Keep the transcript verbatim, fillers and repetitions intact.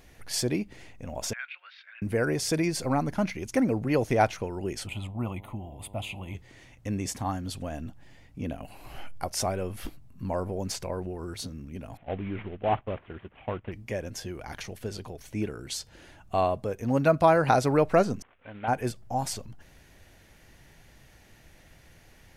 City, in Los Angeles, and in various cities around the country. It's getting a real theatrical release, which is really cool, especially in these times when, you know, outside of Marvel and Star Wars and, you know, all the usual blockbusters, it's hard to get into actual physical theaters. Uh, but Inland Empire has a real presence, and that is awesome.